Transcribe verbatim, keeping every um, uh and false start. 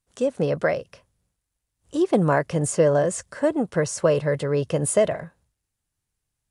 Give me a break. Even Mark Consuelos couldn't persuade her to reconsider.